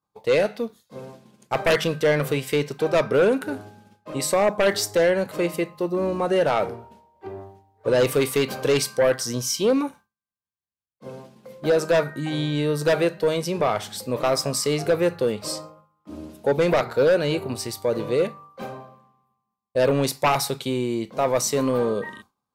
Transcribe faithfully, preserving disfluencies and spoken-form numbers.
teto. A parte interna foi feita toda branca. E só a parte externa que foi feita todo madeirado. Daí foi feito três portas em cima. E, as gav e os gavetões embaixo. No caso são seis gavetões. Ficou bem bacana aí, como vocês podem ver. Era um espaço que estava sendo